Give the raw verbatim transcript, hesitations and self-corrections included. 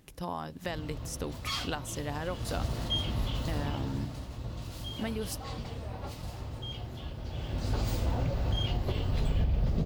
ta ett väldigt stort lass i det här också. Um, men just